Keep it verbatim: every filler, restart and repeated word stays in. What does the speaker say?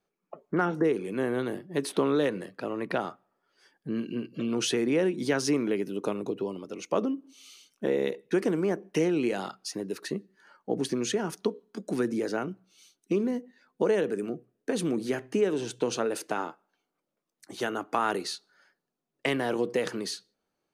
Nas Daily, ναι, ναι, ναι. Έτσι τον λένε κανονικά. Νουσεριέρ Γιαζίν λέγεται το κανονικό του όνομα, τέλος πάντων. Ε, του έκανε μια τέλεια συνέντευξη, όπου στην ουσία αυτό που κουβεντιάζαν είναι, ωραία ρε παιδί μου, πες μου γιατί έδωσες τόσα λεφτά για να πάρεις ένα έργο τέχνης